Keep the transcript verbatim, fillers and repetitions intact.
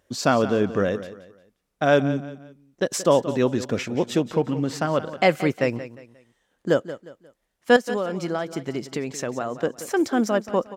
sourdough bread. Um, let's start with the obvious question. What's your problem with sourdough? Everything. Look, first of all, I'm delighted that it's doing so well, but sometimes I put